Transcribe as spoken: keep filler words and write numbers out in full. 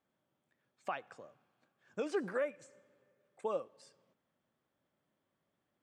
Fight Club. Those are great quotes.